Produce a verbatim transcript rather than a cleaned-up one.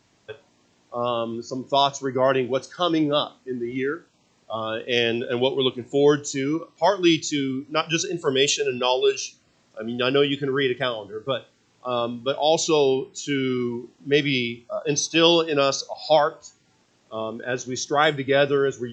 um, some thoughts regarding what's coming up in the year uh, and, and what we're looking forward to, partly to not just information and knowledge. I mean, I know you can read a calendar, but um, but also to maybe uh, instill in us a heart um, as we strive together, as we